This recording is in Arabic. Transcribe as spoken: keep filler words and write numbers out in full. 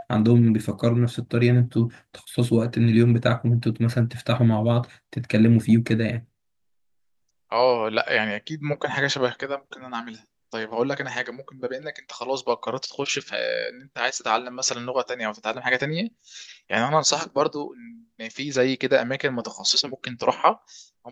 عندهم بيفكروا بنفس الطريقة، ان انتوا تخصصوا وقت من اليوم بتاعكم انتوا مثلا تفتحوا مع بعض تتكلموا فيه وكده يعني. اه لا يعني اكيد ممكن حاجه شبه كده ممكن انا اعملها. طيب هقول لك انا حاجه، ممكن بما انك انت خلاص بقى قررت تخش في ان انت عايز تتعلم مثلا لغه تانية او تتعلم حاجه تانية، يعني انا انصحك برضو ان في زي كده اماكن متخصصه ممكن تروحها.